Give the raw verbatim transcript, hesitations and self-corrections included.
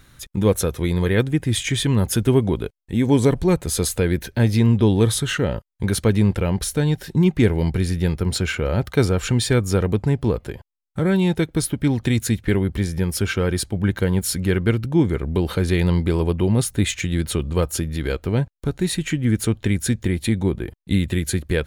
двадцатого января две тысячи семнадцатого года. Его зарплата составит один доллар США. Господин Трамп станет не первым президентом США, отказавшимся от заработной платы. Ранее так поступил тридцать первый президент США, республиканец Герберт Гувер, был хозяином Белого дома с тысяча девятьсот двадцать девятого по тысяча девятьсот тридцать третий годы, и тридцать пятый